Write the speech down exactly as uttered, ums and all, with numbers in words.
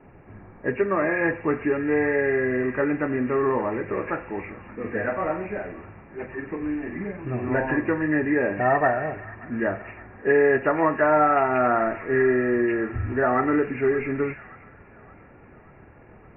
Esto no es cuestión del calentamiento global, esto es otras cosas. ¿Lo que era pagando ya? La criptominería. No, la criptominería. Estaba pagada. Ya. Eh, estamos acá eh, grabando el episodio ciento